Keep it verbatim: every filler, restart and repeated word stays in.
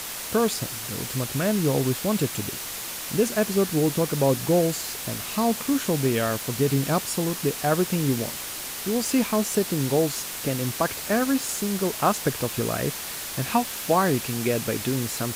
person, the ultimate man you always wanted to be. In this episode we'll talk about goals and how crucial they are for getting absolutely everything you want. You will see how setting goals can impact every single aspect of your life and how far you can get by doing something